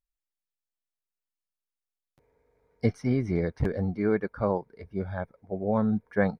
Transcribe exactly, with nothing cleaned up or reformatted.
It's easier to endure the cold if you have a warm drink.